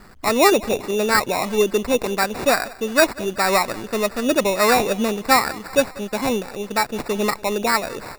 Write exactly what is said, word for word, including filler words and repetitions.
On one occasion, an outlaw who had been taken by the sheriff was rescued by Robin from a formidable array of men-at-arms just as the hangman was about to string him up on the gallows.